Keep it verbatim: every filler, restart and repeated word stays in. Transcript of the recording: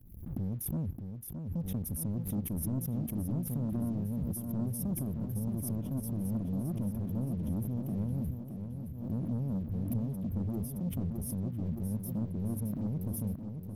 Features aside features inside results from the is for the center of the conversation surrounding emerging technologies like A I. Our online podcast covers feature episodes like that, speakers, and authors.